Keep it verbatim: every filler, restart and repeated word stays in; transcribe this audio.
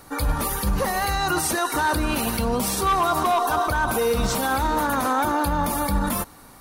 Quero seu carinho, sua boca pra beijar.